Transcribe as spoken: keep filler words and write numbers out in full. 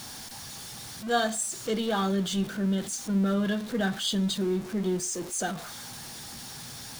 Thus, ideology permits the mode of production to reproduce itself.